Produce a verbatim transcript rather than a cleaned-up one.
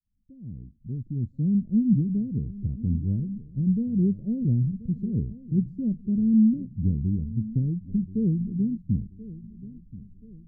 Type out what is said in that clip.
Besides, both your son and your daughter, Captain Gregg, and that is all I have to say, except that I'm not guilty of the charge conferred against me.